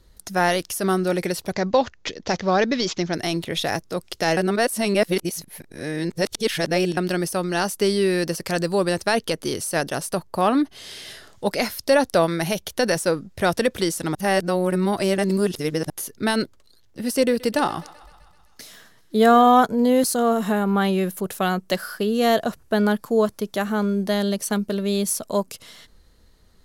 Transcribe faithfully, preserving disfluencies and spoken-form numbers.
Ett verk som man då lyckades plocka bort tack vare bevisning från Encrochat, och där de hänger i somras, det är ju det så kallade Vårbynätverket i södra Stockholm. Och efter att de häktade så pratade polisen om att här är en multividet. Men hur ser det ut idag? Ja, nu så hör man ju fortfarande att det sker öppen narkotikahandel exempelvis, och